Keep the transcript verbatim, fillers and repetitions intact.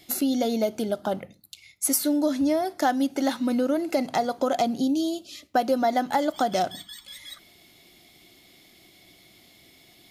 fi lailatul qadr. Sesungguhnya kami telah menurunkan Al-Quran ini pada malam Al-Qadar.